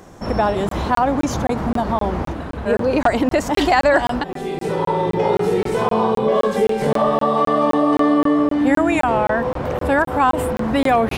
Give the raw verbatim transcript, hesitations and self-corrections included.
about is how do we strengthen the home? We are in this together. Here we are, clear across the ocean.